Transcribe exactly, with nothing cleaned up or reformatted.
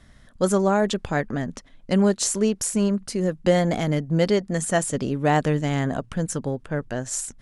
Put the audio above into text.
was a large apartment in which sleep seemed to have been an admitted necessity rather than a principal purpose.